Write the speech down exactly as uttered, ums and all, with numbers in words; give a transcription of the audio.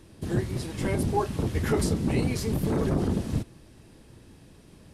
Very easy to transport. It cooks amazing food.